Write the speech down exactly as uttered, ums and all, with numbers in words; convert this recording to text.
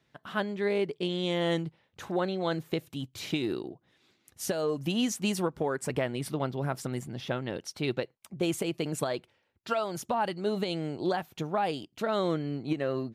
hundred twenty-one fifty-two. So these these reports, again, these are the ones, we'll have some of these in the show notes too, but they say things like drone spotted moving left to right, drone, you know,